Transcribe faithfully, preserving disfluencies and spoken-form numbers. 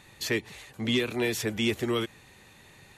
Ese viernes diecinueve